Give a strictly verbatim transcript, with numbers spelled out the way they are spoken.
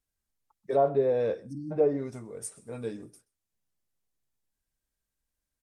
Grande, grande aiuto questo, grande aiuto.